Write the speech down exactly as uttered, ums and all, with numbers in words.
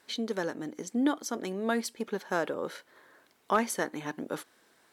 Development is not something most people have heard of. I certainly hadn't before.